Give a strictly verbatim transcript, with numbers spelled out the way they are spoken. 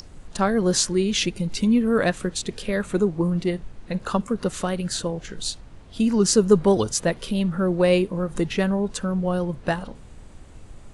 Tirelessly, she continued her efforts to care for the wounded and comfort the fighting soldiers, heedless of the bullets that came her way or of the general turmoil of battle.